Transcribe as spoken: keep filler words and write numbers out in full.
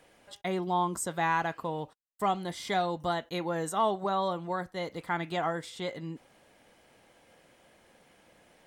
a long sabbatical from the show, but it was all well and worth it to kind of get our shit and